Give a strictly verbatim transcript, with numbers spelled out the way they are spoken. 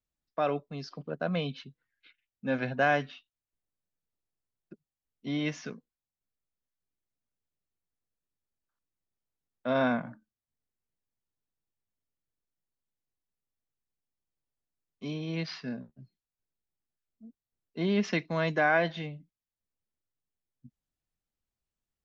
parou com isso completamente, não é verdade? Isso. Ah, isso. Isso, e com a idade.